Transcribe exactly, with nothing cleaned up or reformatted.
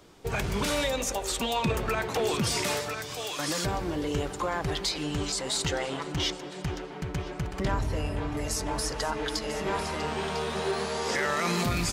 Like millions of smaller black holes. An anomaly of gravity so strange. Nothing is more seductive. Nothing. There are monsters.